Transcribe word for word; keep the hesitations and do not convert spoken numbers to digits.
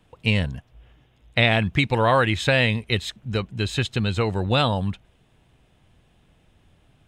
in. And people are already saying it's the, the system is overwhelmed.